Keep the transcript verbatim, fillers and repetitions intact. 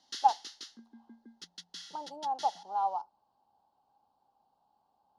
แบบมันคืองานจบของเราอะ